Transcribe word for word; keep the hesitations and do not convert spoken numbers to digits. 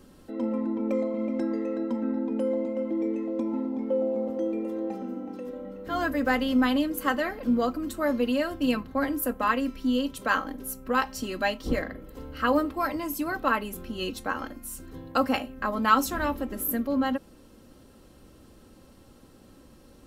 Hello everybody, my name is Heather and welcome to our video, The Importance of Body pH Balance, brought to you by Cure. How important is your body's pH balance? Okay, I will now start off with a simple metaphor.